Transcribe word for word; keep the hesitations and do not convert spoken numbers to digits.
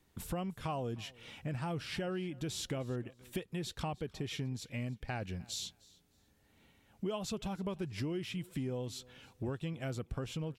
from college and how Sherry discovered fitness competitions and pageants. We also talk about the joy she feels working as a personal